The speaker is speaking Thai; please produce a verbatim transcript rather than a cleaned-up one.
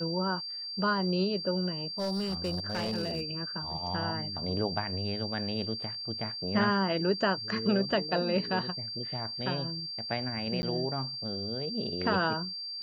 รู้ว่าบ้านนี้อยู่ตรงไหนพ่อแม่เเป็นใครอ้ยอะไรอย่างเงี้ยค่ะอ๋อใช่ค่ะนี่ลูกบ้านนี้ลูกบ้านนี้รู้จักรู้จักอย่างนี้ใช่เนาะรู้จักเออกันรู้จักกันเลยค่ะรู้จักรู้จักนี่ค่ะจะไปไหนอืนี่รู้เนาะมเอ้ยค่ะ